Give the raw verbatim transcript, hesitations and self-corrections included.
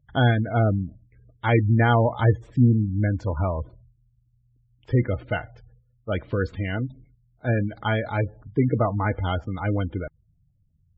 And um, I now I've seen mental health take effect, like firsthand. And I, I think about my past, and I went through that.